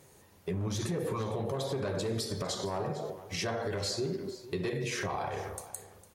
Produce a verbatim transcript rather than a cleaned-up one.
Le musiche furono composte da James De Pasquale, Jacques Grassi e David Shire.